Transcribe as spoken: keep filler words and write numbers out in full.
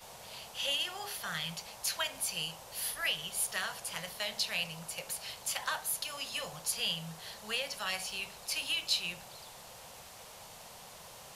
Here you will find twenty free staff telephone training tips to upskill your team. We advise you to YouTube